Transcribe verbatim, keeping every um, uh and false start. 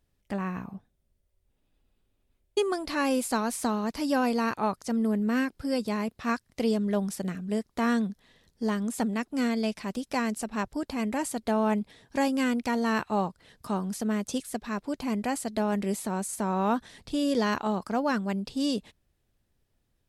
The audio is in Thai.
กล่าวที่เมืองไทยสสทยอยลาออกจำนวนมากเพื่อย้ายพรรคเตรียมลงสนามเลือกตั้งหลังสำนักงานเลขาธิการสภาผู้แทนราษฎรรายงานการลาออกของสมาชิกสภาผู้แทนราษฎรหรือสสที่ลาออกระหว่างวันที่